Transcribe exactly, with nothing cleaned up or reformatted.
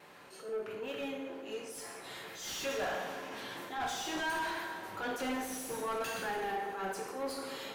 going to be needing is sugar. Now sugar contains more than particles,